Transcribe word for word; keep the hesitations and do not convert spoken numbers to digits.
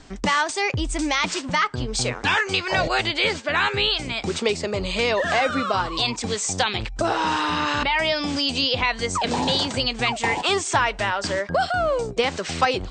Bowser eats a magic vacuum shroom. I don't even know what it is, but I'm eating it. Which makes him inhale everybody into his stomach. Mario and Luigi have this amazing adventure inside Bowser. Woohoo! They have to fight